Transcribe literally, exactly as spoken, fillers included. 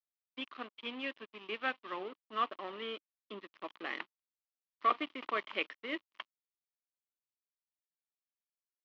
we continue to deliver growth not only in the top line. Profit before taxes